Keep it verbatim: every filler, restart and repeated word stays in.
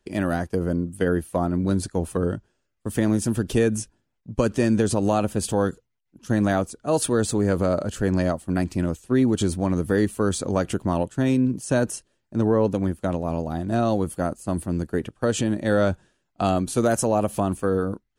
interactive and very fun and whimsical for, for families and for kids. But then there's a lot of historic train layouts elsewhere. So we have a, a train layout from nineteen oh three, which is one of the very first electric model train sets in the world. Then we've got a lot of Lionel. We've got some from the Great Depression era. Um, so that's a lot of fun for